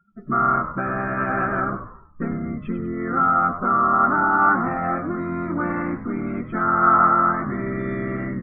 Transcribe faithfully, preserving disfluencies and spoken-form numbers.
My bell, they cheer us on our heavenly way, sweet chiming.